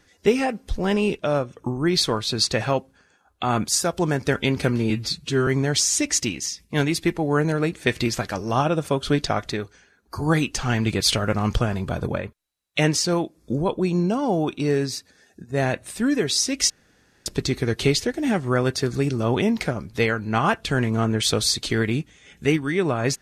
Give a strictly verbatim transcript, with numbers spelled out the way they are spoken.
They had plenty of resources to help um, supplement their income needs during their sixties. You know, these people were in their late fifties, like a lot of the folks we talked to. Great time to get started on planning, by the way. And so what we know is that through their sixties, in this particular case, they're going to have relatively low income. They are not turning on their Social Security. They realize